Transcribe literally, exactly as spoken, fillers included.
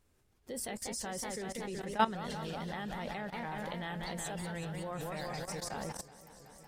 This exercise proved to be predominantly an anti-aircraft and anti-submarine warfare exercise.